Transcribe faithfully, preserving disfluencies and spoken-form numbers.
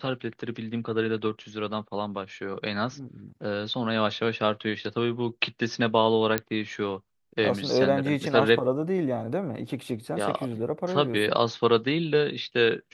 tarif biletleri bildiğim kadarıyla dört yüz liradan falan başlıyor en az. Hmm. Ee, sonra yavaş yavaş artıyor işte. Tabii bu kitlesine bağlı olarak değişiyor e, Aslında öğrenci müzisyenlerin. için Mesela az rap para da değil yani, değil mi? İki kişi gitsen ya sekiz yüz lira para tabii veriyorsun. az para değil de işte